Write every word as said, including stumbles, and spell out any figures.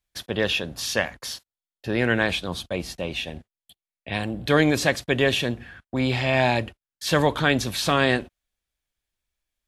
Expedition six to the International Space Station. And during this expedition, we had several kinds of science